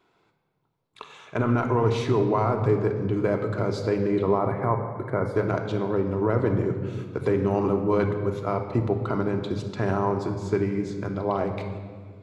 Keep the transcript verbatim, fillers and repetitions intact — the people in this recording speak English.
And I'm not really sure why they didn't do that, because they need a lot of help, because they're not generating the revenue that they normally would with uh, people coming into towns and cities and the like.